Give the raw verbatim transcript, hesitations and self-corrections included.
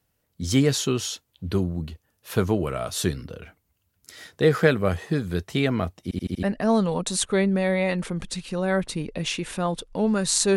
Jesus dog för våra synder. Det är själva huvudtemat i... And Eleanor to screen Marianne from particularity as she felt almost certain